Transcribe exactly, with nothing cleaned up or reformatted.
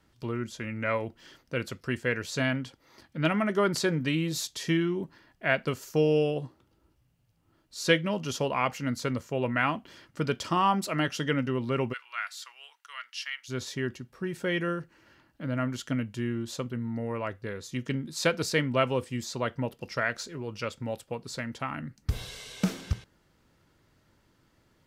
blue so you know that it's a pre-fader send. And then I'm going to go ahead and send these two at the full signal. Just hold option and send the full amount. For the toms, I'm actually going to do a little bit less. So we'll go ahead and change this here to pre-fader. And then I'm just going to do something more like this. You can set the same level if you select multiple tracks. It will adjust multiple at the same time.